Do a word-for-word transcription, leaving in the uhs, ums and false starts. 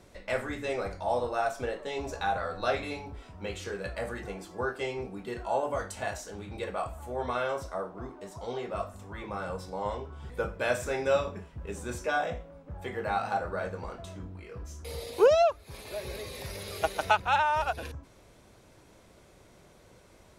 everything, like all the last minute things, add our lighting, make sure that everything's working. We did all of our tests and we can get about four miles. Our route is only about three miles long. The best thing though is this guy figured out how to ride them on two wheels. Woo!